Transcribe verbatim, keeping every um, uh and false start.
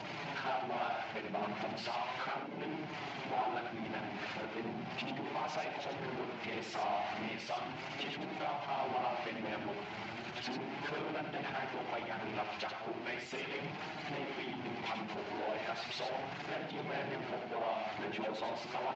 คาดว่าเป็นบางคำสาปครั้งหนึ่งว่าลักษณะเป็นที่อยู่อาศัยของมนุษย์เทสาเมสันที่ถูกกล่าวหาว่าเป็นแม่มดซึ่งเธอนั้นได้หายตัวไปอย่างลับจากกลุ่มในเซเลมในปีหนึ่งพันหกร้อยห้าสิบสองและที่แม่ยังพบว่าในช่วงสองศตวรรษ